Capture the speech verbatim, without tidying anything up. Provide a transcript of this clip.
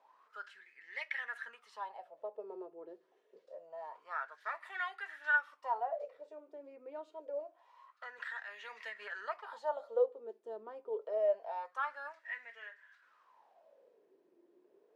Dat jullie lekker aan het genieten zijn en van papa en mama worden. En uh, ja, dat wou ik gewoon ook even vertellen. Ik ga zo meteen weer mijn jas gaan doen. En ik ga uh, zo meteen weer lekker gezellig lopen met uh, Michael en uh, Tiger. En met de... Uh,